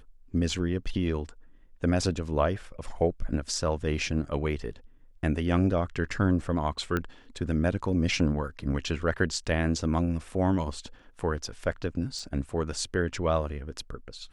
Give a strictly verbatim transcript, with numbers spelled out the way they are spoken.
Misery appealed. The message of life, of hope, and of salvation awaited, and the young doctor turned from Oxford to the medical mission work in which his record stands among the foremost for its effectiveness and for the spirituality of its purpose.